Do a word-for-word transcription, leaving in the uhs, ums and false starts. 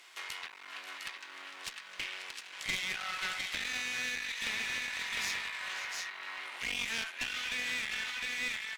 We have done it.